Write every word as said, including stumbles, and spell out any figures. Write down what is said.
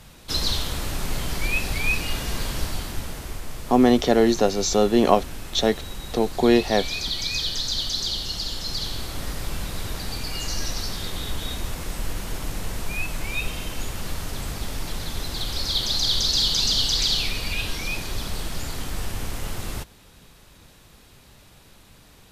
How many calories does a serving of Chai Tow Kuay have?